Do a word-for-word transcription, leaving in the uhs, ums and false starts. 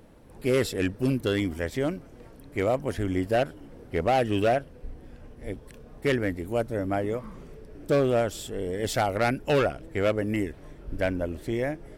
que es el punto de inflexión que va a posibilitar, que va a ayudar eh, que el veinticuatro de mayo toda eh, esa gran ola que va a venir de Andalucía